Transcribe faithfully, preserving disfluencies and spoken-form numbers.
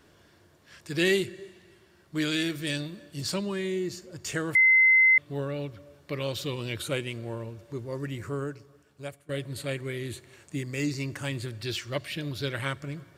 Today, we live in, in some ways, a terrifying world, but also an exciting world. We've already heard, left, right, and sideways, the amazing kinds of disruptions that are happening.